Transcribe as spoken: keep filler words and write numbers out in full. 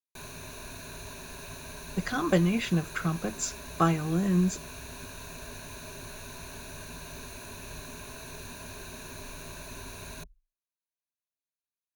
The combination of trumpets, violins,